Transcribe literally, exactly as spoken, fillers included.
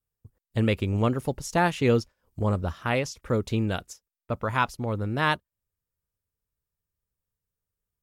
and making wonderful pistachios one of the highest protein nuts. But perhaps more than that,